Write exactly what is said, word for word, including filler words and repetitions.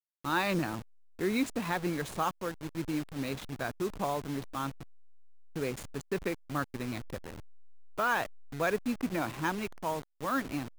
I know. You're used to having your software give you the information about who called in response to a specific marketing activity. But what if you could know how many calls weren't answered